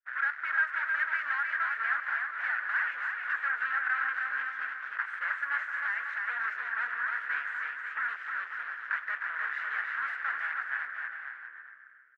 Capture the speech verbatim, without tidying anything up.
Por apenas noventa e nove reais e noventa centavos a mais, você envia para o Unifante. Acesse nosso site, temos um encontro no Face. Unifante, a tecnologia nos conecta.